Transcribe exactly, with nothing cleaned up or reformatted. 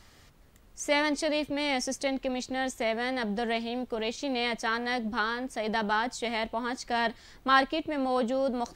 seven शरीफ में assistant commissioner seven Abdul रहीम कुरैशी ने अचानक भान सईदाबाद शहर पहुंचकर मार्केट में मौजूद